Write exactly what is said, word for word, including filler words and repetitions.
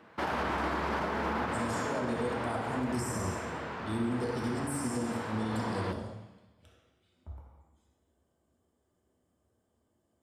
Joshua later performed this song during the eleventh season of American Idol.